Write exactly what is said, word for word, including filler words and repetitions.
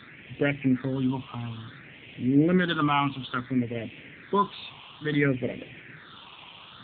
breath control, you will find limited amounts of stuff in the web. Books, videos, whatever.